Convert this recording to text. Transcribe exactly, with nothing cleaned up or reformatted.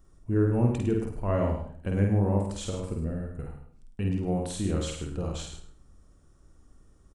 We are going to get the pile, and then we're off to South America, and you won't see us for dust.